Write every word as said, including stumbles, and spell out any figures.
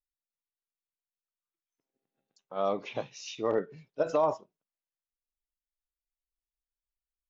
Okay, sure. That's awesome.